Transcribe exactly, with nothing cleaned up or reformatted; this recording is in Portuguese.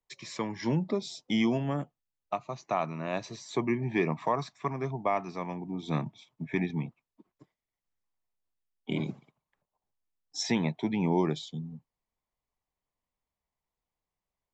que são juntas e uma afastada, né? Essas sobreviveram, fora as que foram derrubadas ao longo dos anos, infelizmente. E sim, é tudo em ouro, assim.